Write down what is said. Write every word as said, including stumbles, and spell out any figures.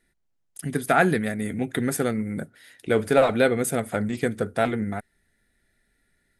انت بتتعلم يعني، ممكن مثلا لو بتلعب لعبه مثلا في امريكا انت بتتعلم